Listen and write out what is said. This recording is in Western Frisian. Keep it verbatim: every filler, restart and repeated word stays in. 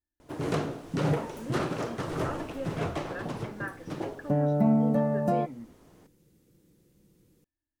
Licht en fractie makke stikkommers om dingen te winnen.